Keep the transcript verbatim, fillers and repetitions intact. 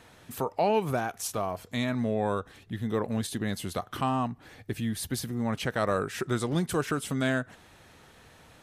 for all of that stuff and more, you can go to only stupid answers dot com. If you specifically want to check out our shirt, there's a link to our shirts from there.